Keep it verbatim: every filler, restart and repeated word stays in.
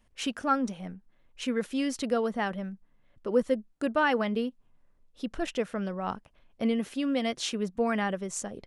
She clung to him. She refused to go without him. But with a "Goodbye, Wendy," he pushed her from the rock, and in a few minutes she was borne out of his sight.